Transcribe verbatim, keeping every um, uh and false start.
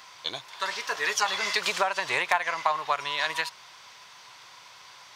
हैन तर गीत त धेरै चलेको नि त्यो गीतबाट चाहिँ धेरै कार्यक्रम पाउनु पर्ने अनि चाहिँ